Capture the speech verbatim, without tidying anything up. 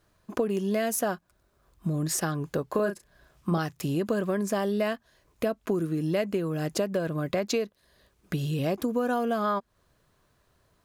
पडिल्लें आसा म्हूण सांगतकच मातये भरवण जाल्ल्या त्या पुर्विल्ल्या देवळाच्या दरवट्याचेर भियेत उबो रावलों हांव.